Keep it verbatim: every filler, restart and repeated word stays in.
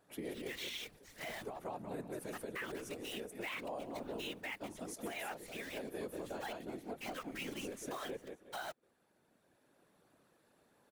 problem with it. Back into me, back into where I'm feeling like it's really fun.